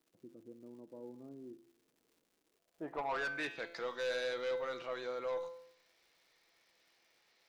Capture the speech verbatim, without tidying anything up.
situación de uno para uno y... Y como bien dices, creo que veo por el rabillo del ojo